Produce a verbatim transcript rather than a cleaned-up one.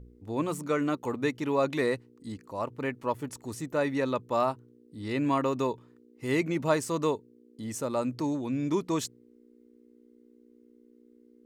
ಬೋನಸ್ಗಳ್ನ ಕೊಡ್ಬೇಕಿರುವಾಗ್ಲೇ ಈ corporate profits ಕುಸೀತಾ ಇವ್ಯಲ್ಲಪ್ಪ! ಏನ್ ಮಾಡೋದೋ, ಹೇಗ್ ನಿಭಾಯ್ಸೋದೋ ಈ ಸಲ ಅಂತೂ ಒಂದೂ ತೋಚ್ತಿಲ್ಲ.